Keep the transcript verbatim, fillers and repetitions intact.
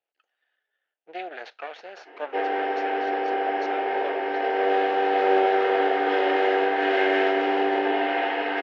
Diu les coses com les pensa sense pensar fort.